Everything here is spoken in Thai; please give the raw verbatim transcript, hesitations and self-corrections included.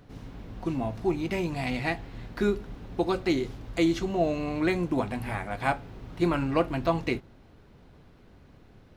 คุณหมอพูดอย่างนี้ได้ยังไงฮะคือปกติไอชั่วโมงเร่งด่วนต่างหากล่ะครับที่มันรถมันต้องติด